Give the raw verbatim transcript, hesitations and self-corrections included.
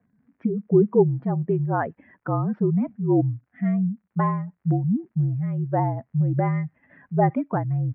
Chữ cuối cùng trong tên gọi có số nét gồm hai, ba, bốn, mười hai và mười ba, và kết quả này